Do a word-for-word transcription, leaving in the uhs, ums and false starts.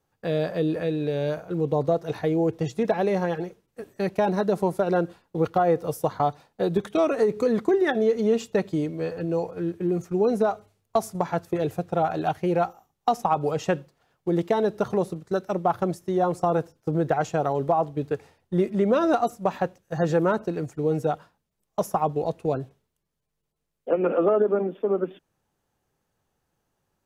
المضادات الحيوية والتشديد عليها يعني كان هدفه فعلا وقاية الصحة. دكتور، الكل يعني يشتكي أنه الإنفلونزا أصبحت في الفترة الأخيرة أصعب وأشد، واللي كانت تخلص بثلاث أربع خمسة أيام صارت تمد عشر أو البعض بيت... لماذا أصبحت هجمات الإنفلونزا أصعب وأطول؟ غالبا السبب